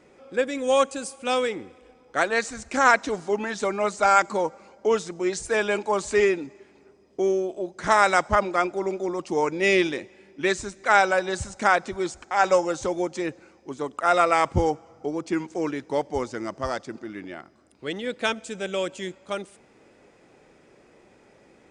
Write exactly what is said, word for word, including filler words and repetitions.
Living waters flowing. Galesi sikhathi uvuma izono zakho uzibuyisele enkosini ukhala phambi kaNkulunkulu uthi wonile. Lesi siqala lesi sikhathi kwisiqalo ke sokuthi uzoqala lapho ukuthi imfula igobhoze ngaphakathi empilweni yakho. When you come to the Lord, you conf